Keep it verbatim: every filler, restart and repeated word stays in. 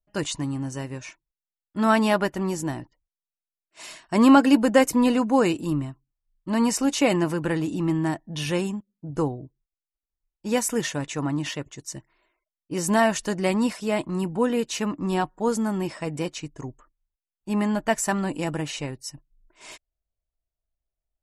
точно не назовешь. Но они об этом не знают. Они могли бы дать мне любое имя, но не случайно выбрали именно Джейн Доу. Я слышу, о чем они шепчутся, и знаю, что для них я не более чем неопознанный ходячий труп. Именно так со мной и обращаются.